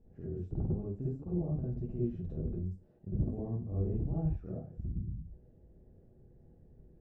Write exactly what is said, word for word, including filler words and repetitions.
First, deploy physical authentication tokens in the form of a flash drive.